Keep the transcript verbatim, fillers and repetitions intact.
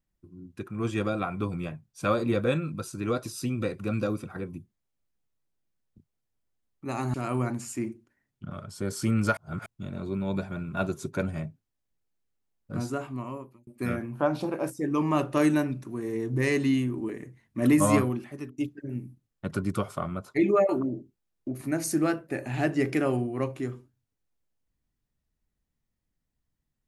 التكنولوجيا بقى اللي عندهم يعني، سواء اليابان، بس دلوقتي الصين بقت جامده قوي في الحاجات دي. لا انا قوي عن الصين. آه، بس هي الصين زحمه يعني، اظن واضح من عدد سكانها يعني. ما بس زحمة اه بس اه يعني فعلا شرق آسيا اللي هم تايلاند وبالي وماليزيا آه، والحتت دي فعلا الحته دي تحفه عامه. حلوة و... وفي نفس الوقت هادية كده وراقية.